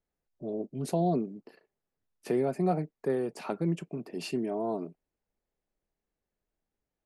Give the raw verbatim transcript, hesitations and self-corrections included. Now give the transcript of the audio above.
어 우선 제가 생각할 때 자금이 쪼끔 되시면